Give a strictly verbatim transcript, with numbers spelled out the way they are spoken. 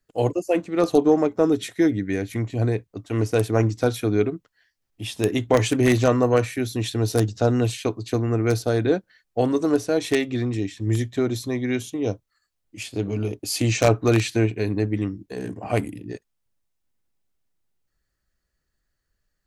Orada sanki biraz hobi olmaktan da çıkıyor gibi ya. Çünkü hani atıyorum mesela işte ben gitar çalıyorum. İşte ilk başta bir heyecanla başlıyorsun, işte mesela gitar nasıl çal- çalınır vesaire. Onda da mesela şeye girince, işte müzik teorisine giriyorsun ya. İşte böyle C sharp'lar, işte e, ne bileyim, e, ha-